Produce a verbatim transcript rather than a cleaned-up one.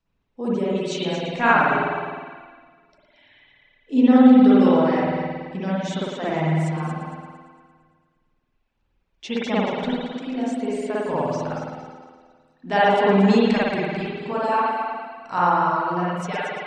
o di amici amicali. In ogni dolore, in ogni sofferenza, cerchiamo tutti la stessa cosa, dalla formica più piccola all'anziano